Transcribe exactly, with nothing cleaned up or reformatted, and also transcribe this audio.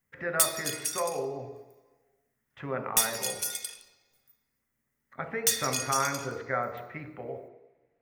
lifted up his soul to an idol. I think sometimes as God's people,